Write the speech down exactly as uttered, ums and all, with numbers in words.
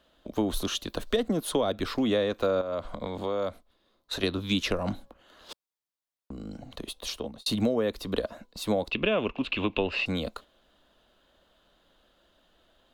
Вы услышите это в пятницу, а пишу я это в среду вечером. То есть, что у нас? седьмого октября. седьмого октября в Иркутске выпал снег.